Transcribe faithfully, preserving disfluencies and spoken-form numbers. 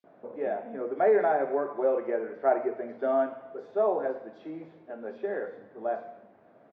Yeah, you know, the mayor and I have worked well together to try to get things done, but so has the chief and the sheriff the last